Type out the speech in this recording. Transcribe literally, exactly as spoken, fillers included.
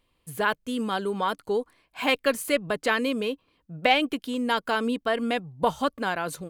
ذاتی معلومات کو ہیکرز سے بچانے میں بینک کی ناکامی پر میں بہت ناراض ہوں۔